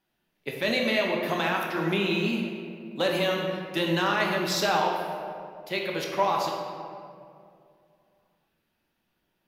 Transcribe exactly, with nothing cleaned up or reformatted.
If any man would come after me, let him deny himself, take up his cross.